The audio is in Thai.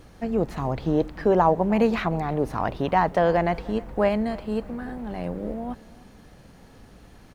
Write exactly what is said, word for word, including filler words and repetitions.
ก็หยุดเสาร์อาทิตย์คือเราก็ไม่ได้ทำงานหยุดเสาร์อาทิตย์อะเจอกันอาทิตย์เว้นอาทิตย์มั่งอะไรโว้